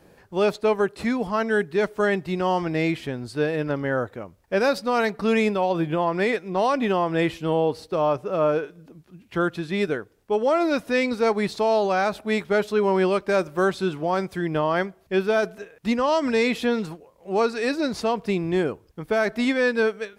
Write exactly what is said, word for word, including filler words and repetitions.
list over two hundred different denominations in America. And that's not including all the non-denominational stuff, uh, churches either. But one of the things that we saw last week, especially when we looked at verses one through nine, is that denominations was isn't something new. In fact, even